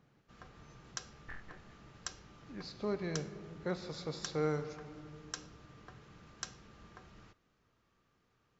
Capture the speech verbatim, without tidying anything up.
История СССР.